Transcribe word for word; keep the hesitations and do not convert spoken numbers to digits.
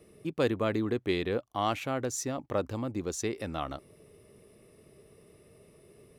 ഈ പരിപാടിയുടെ പേര് ആഷാഢസ്യ പ്രഥമ ദിവസേ എന്നാണ്.